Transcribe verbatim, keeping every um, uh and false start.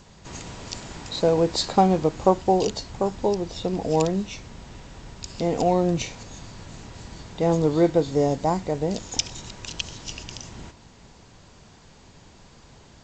So it's kind of a purple, it's purple with some orange, and orange down the rib of the back of it.